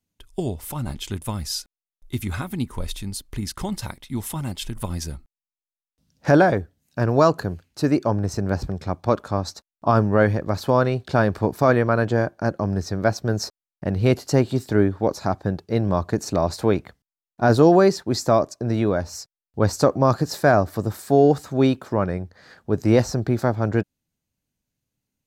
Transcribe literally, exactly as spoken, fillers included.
or financial advice. If you have any questions, please contact your financial advisor. Hello and welcome to the Omnis Investment Club podcast. I'm Rohit Vaswani, Client Portfolio Manager at Omnis Investments, and here to take you through what's happened in markets last week. As always, we start in the U S, where stock markets fell for the fourth week running, with the S and P five hundred